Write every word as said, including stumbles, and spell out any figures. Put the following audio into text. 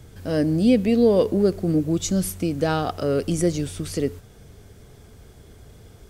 nije bilo uvek u mogućnosti da izađe u susret